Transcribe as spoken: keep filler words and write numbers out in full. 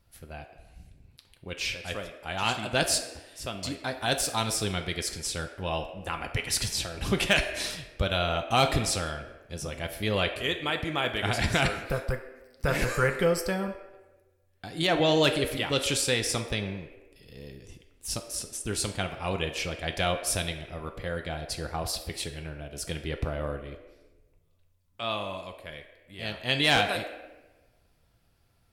for that. Which that's I, right. I, I, I that's sunlight. I, that's honestly my biggest concern. Well, not my biggest concern, okay, but uh, a concern is like I feel like it might be my biggest concern that the that the grid goes down. Uh, yeah, well, like if yeah. let's just say something, uh, so, so there's some kind of outage. Like I doubt sending a repair guy to your house to fix your internet is going to be a priority. Oh, okay, yeah, and, and yeah.